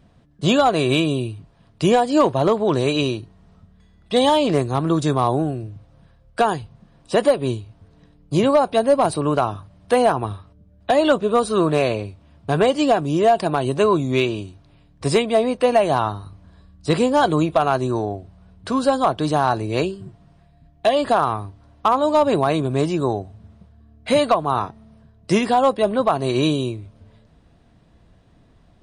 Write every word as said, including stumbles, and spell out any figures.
你个嘞，第二天我把老婆嘞，别样一来俺们路去嘛哦，干，现在呗，你如果别的把收入的，对呀嘛，哎，路别表收入呢，慢慢这个米啦他妈也都有余，这些边缘带来呀，这个俺容易把那的哦，土山上对下来的，哎看，阿龙那边玩意慢慢这个，嘿搞嘛，第一看到别路把呢。